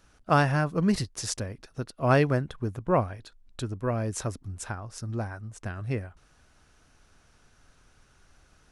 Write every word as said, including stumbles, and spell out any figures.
I have omitted to state that I went with the bride to the bride's husband's house and lands down here.